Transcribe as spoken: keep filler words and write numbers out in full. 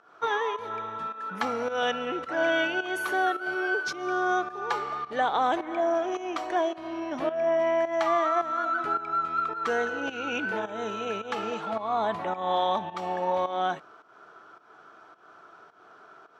Vườn cây sân trước lạ lơi cành hoe, cây này hoa đỏ mùa